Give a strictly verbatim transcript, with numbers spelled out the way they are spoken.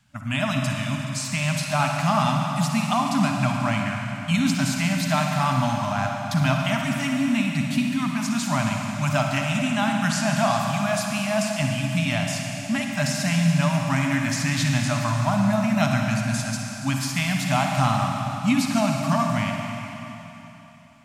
For mailing to do, Stamps dot com is the ultimate no-brainer. Use the Stamps dot com mobile app to mail everything you need to keep your business running with up to eighty-nine percent off U S P S and U P S. Make the same no-brainer decision as over one million other businesses with Stamps dot com. Use code PROGRAM.